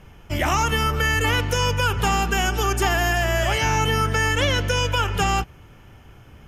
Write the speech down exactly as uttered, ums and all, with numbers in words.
यार मेरे तो बता दे मुझे, यार मेरे तो बता।